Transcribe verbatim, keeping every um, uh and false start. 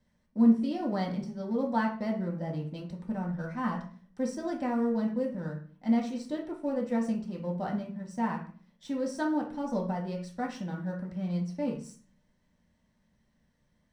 When Thea went into the little black bedroom that evening to put on her hat, Priscilla Gower went with her, and as she stood before the dressing table buttoning her sack, she was somewhat puzzled by the expression on her companion's face.